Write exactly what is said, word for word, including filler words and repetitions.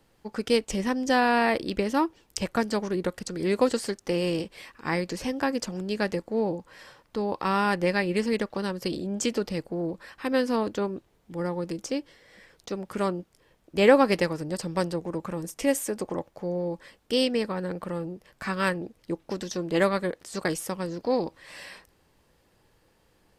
그게 제삼자 입에서 객관적으로 이렇게 좀 읽어줬을 때 아이도 생각이 정리가 되고 또, 아, 내가 이래서 이랬구나 하면서 인지도 되고 하면서 좀 뭐라고 해야 되지? 좀 그런 내려가게 되거든요. 전반적으로 그런 스트레스도 그렇고 게임에 관한 그런 강한 욕구도 좀 내려갈 수가 있어가지고